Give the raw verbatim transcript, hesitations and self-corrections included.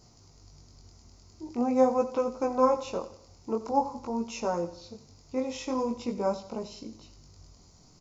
Ну я вот только начал, но плохо получается. Я решила у тебя спросить.